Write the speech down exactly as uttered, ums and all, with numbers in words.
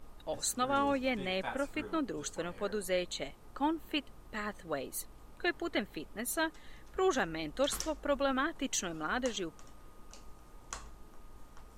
Osnovao je neprofitno društveno poduzeće Confit Pathways, koje putem fitnessa pruža mentorstvo problematičnoj mladeži u